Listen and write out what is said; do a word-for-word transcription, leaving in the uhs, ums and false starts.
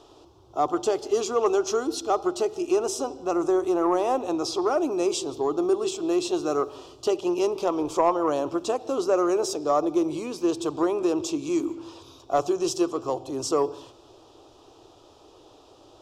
Uh, protect Israel and their troops. God, protect the innocent that are there in Iran and the surrounding nations, Lord, the Middle Eastern nations that are taking incoming from Iran. Protect those that are innocent, God, and again, use this to bring them to you uh, through this difficulty. And so